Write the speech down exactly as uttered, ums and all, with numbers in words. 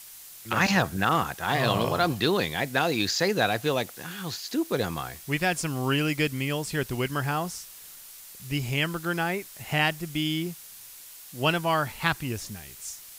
I have not. I don't oh. know what I'm doing. I, now that you say that, I feel like, how stupid am I? We've had some really good meals here at the Widmer House. The hamburger night had to be one of our happiest nights.